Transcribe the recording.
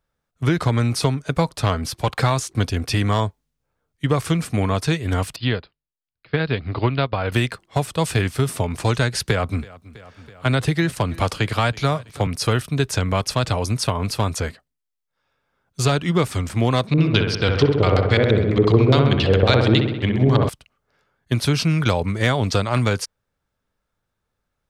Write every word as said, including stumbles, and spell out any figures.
Willkommen zum Epoch Times Podcast mit dem Thema Über fünf Monate inhaftiert. Querdenken-Gründer Ballweg hofft auf Hilfe vom Folterexperten. Ein Artikel von Patrick Reitler vom zwölften Dezember zweitausendzweiundzwanzig. Seit über fünf Monaten sitzt der Stuttgarter Querdenken-Begründer Michael Ballweg in U-Haft. Inzwischen glauben er und sein Anwalt